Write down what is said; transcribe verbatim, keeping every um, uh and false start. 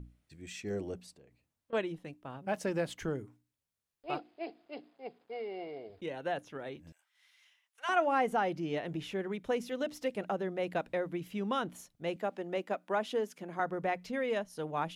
if you share lipstick. What do you think, Bob? I'd say that's true. Uh, yeah, that's right. Yeah. It's not a wise idea, and be sure to replace your lipstick and other makeup every few months. Makeup and makeup brushes can harbor bacteria, so wash